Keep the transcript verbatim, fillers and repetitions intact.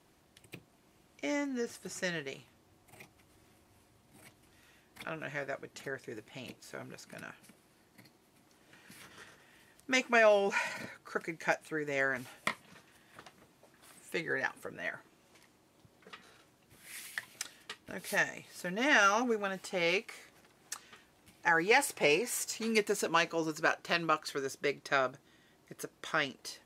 in this vicinity. I don't know how that would tear through the paint, so I'm just going to make my old crooked cut through there and figure it out from there. Okay, so now we want to take our Yes Paste. You can get this at Michael's. It's about ten bucks for this big tub. It's a pint.